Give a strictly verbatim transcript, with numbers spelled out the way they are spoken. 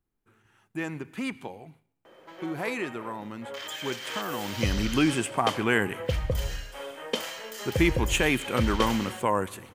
then the people who hated the Romans would turn on him. He'd lose his popularity. The people chafed under Roman authority.